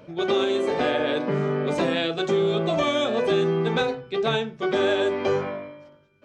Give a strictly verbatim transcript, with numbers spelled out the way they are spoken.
With eyes ahead, we'll sail into the world's end and back in time for bed.